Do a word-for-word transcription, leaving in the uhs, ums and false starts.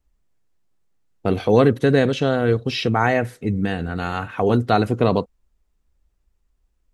فالحوار ابتدى يا باشا يخش معايا في ادمان. انا حاولت على فكره